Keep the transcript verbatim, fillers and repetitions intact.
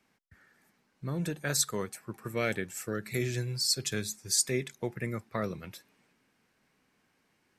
Mounted escorts were provided for occasions such as the State Opening of Parliament.